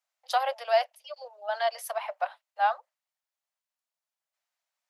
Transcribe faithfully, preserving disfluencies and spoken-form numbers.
اتشهرت دلوقتي وأنا لسه باحبها، نعم؟